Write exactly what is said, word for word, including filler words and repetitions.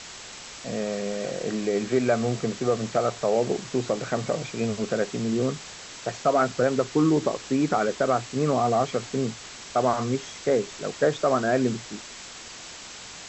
آه، ال- الفيلا ممكن بتبقى من ثلاث طوابق بتوصل ل خمسة وعشرين و30 مليون. بس طبعا الكلام ده كله تقسيط على سبع سنين وعلى عشر سنين، طبعا مش كاش. لو كاش طبعا اقل بكتير.